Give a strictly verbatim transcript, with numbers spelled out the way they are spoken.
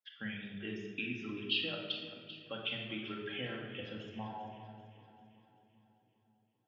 Screen is easily chipped, but can be repaired if a small